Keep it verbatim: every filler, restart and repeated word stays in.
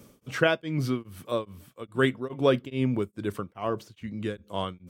the trappings of, of a great roguelike game with the different power-ups that you can get on